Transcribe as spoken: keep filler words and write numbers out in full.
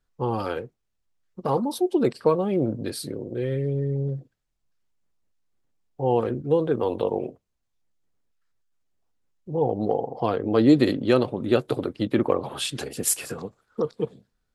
はい。ただあんま外で聞かないんですよね。はい。なんでなんだろう。まあまあ、はい。まあ家で嫌なほど、嫌ってほど聞いてるからかもしれないですけど。